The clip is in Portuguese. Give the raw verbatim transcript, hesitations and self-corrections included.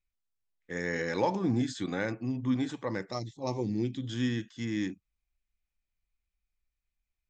É, logo no início, né? Do início para metade, falavam muito de que